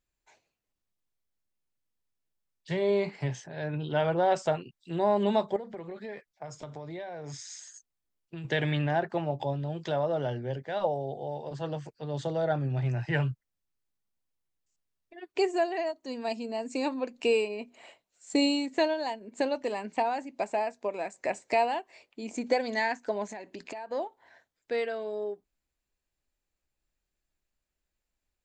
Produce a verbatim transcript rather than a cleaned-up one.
Sí, es, eh, la verdad hasta no, no me acuerdo, pero creo que hasta podías terminar como con un clavado a la alberca o, o, o solo, fu- o solo era mi imaginación. Creo que solo era tu imaginación porque sí, solo, lan- solo te lanzabas y pasabas por las cascadas y sí terminabas como salpicado, pero